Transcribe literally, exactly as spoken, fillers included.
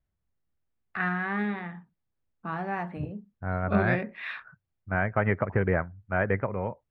À, hóa ra thế. Ờ, Ok. đấy đấy coi như cậu trừ điểm. Đấy đến cậu đố.